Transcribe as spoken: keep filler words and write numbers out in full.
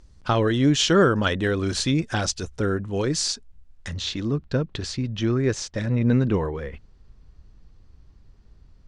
"How are you sure, my dear Lucy?" asked a third voice, and she looked up to see Julia standing in the doorway.